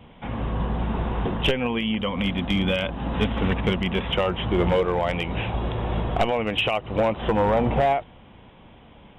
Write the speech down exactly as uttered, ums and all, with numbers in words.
Generally, you don't need to do that just because it's going to be discharged through the motor windings. I've only been shocked once from a run cap.